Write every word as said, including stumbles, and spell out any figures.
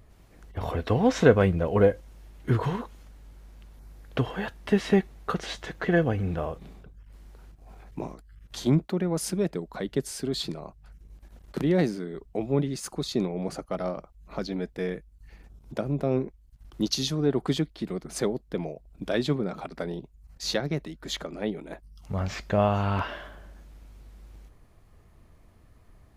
いやこれどうすればいいんだ。俺動どうやって生活してくればいいんだ。まあ、筋トレは全てを解決するしな。とりあえず、重り少しの重さから始めて、だんだん日常でろくじゅっキロ背負っても大丈夫な体に仕上げていくしかないよね。マジか